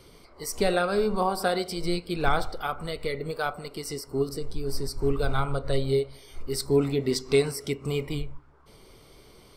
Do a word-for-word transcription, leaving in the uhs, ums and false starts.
इसके अलावा भी बहुत सारी चीज़ें कि लास्ट आपने एकेडमिक आपने किस स्कूल से की, उस स्कूल का नाम बताइए, स्कूल की डिस्टेंस कितनी थी,